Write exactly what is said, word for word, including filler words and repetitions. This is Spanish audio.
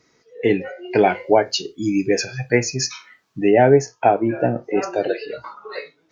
El tlacuache y diversas especies de aves habitan esta región.